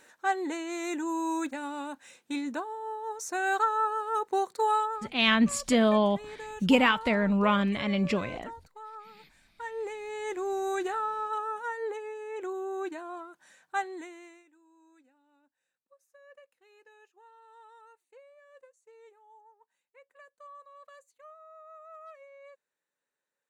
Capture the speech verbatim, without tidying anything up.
Alléluia, il dansera pour toi. And still get out there and run and enjoy it. Alléluia, alléluia, alléluia. Pousse des cris de joie, fille de Sion, éclatant d'ovation.